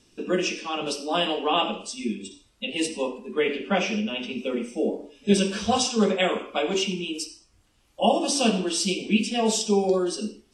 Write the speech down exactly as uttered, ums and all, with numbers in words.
that British economist Lionel Robbins used in his book, The Great Depression, in nineteen thirty-four. There's a cluster of error, by which he means all of a sudden we're seeing retail stores and